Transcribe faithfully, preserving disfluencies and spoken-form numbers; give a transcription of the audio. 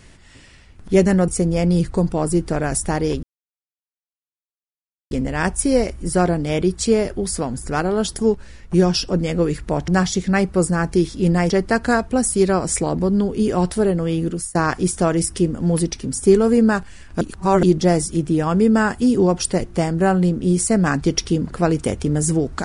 Jedan od cenjenijih kompozitora starije generacije, Zoran Erić je u svom stvaralaštvu još od njegovih naših najpoznatijih i najčetaka plasirao slobodnu i otvorenu igru sa istorijskim muzičkim stilovima, i džez idiomima i uopšte tembralnim i semantičkim kvalitetima zvuka.